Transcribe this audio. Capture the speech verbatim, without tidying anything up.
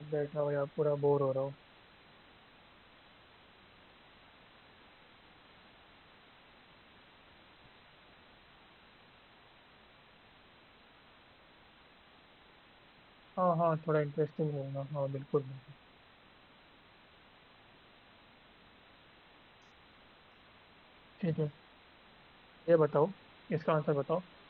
बैठा हुआ यार, पूरा बोर हो रहा हूँ। हाँ हाँ, थोड़ा इंटरेस्टिंग होगा, हाँ बिल्कुल बिल्कुल। ठीक है, ये बताओ, इसका आंसर बताओ।